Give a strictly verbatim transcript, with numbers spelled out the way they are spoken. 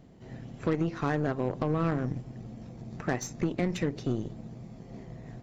For the high-level alarm, press the Enter key.